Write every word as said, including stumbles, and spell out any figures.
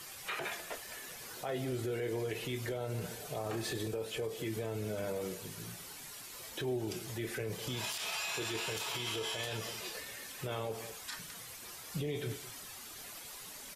I use the regular heat gun. Uh, this is industrial heat gun. Uh, two different heats, two different speeds of fan. Now you need to